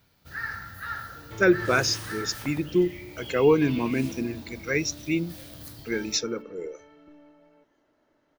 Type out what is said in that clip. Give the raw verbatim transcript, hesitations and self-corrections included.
Tal paz de espíritu acabó en el momento en el que Raistlin realizó la prueba.